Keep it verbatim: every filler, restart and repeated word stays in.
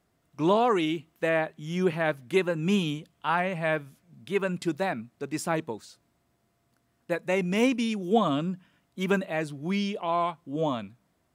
Glory that you have given me, I have given to them, the disciples, that they may be one even as we are one.